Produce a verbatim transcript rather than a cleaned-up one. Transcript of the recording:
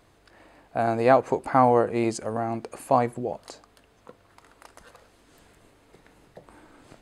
and the output power is around five watt.